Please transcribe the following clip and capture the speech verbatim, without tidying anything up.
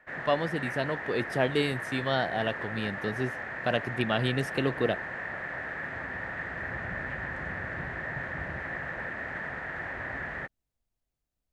Ocupamos erizano, pues, echarle encima a la comida. Entonces, para que te imagines qué locura.